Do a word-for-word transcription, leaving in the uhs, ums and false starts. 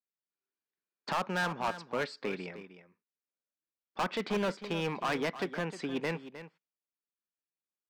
Tottenham Hotspur Stadium. Pochettino's team are yet to concede in